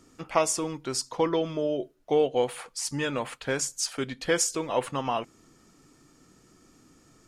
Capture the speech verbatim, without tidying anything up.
Anpassung des Kolmogorow-Smirnow-Tests für die Testung auf Normal